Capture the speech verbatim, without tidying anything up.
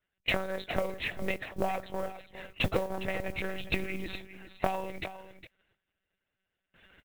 China's coach makes Wadsworth took over manager's duties following